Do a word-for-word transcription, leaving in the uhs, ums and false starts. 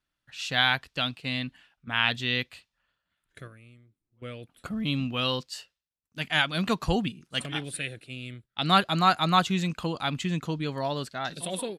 Shaq, Duncan, Magic, Kareem, Wilt, Kareem, Wilt. Like I'm gonna go Kobe. Like some people I, say Hakeem. I'm not. I'm not. I'm not choosing. Kobe. I'm choosing Kobe over all those guys. It's also